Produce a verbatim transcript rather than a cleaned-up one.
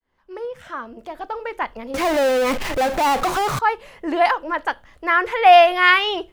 ไม่ขำแกก็ต้องไปจัดงานที่ทะเลไงแล้วแกก็ค่อยๆเลื้อยออกมาจากน้ำทะเลไง